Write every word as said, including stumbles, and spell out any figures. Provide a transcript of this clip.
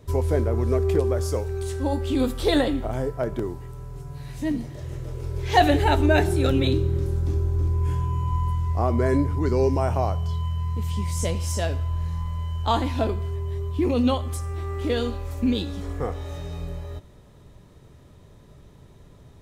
To offend, I would not kill my soul. Talk you of killing? I, I do. Then heaven have mercy on me. Amen, with all my heart. If you say so, I hope you will not kill me. Huh.